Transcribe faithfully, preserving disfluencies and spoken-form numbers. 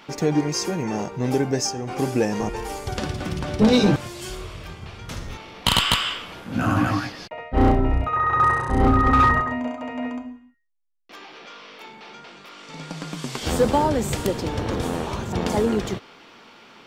ultime due missioni, ma non dovrebbe essere un problema. Mm. Nice. The ball is splitting. I'm telling you to